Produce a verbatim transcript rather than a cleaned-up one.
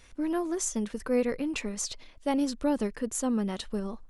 Renaud listened with greater interest than his brother could summon at will.